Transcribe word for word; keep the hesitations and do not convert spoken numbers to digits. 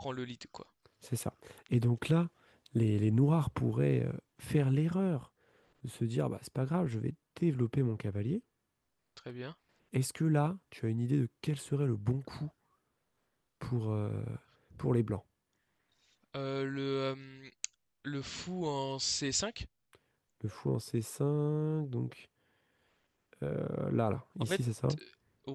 prend le lead, quoi. C'est ça. Et donc là, les, les noirs pourraient euh, faire l'erreur de se dire, bah, c'est pas grave, je vais développer mon cavalier. Très bien. Est-ce que là, tu as une idée de quel serait le bon coup pour, euh, pour les blancs? Euh, le, euh, le fou en C cinq? Le fou en C cinq, donc... euh, là, là. En Ici, fait, c'est ça.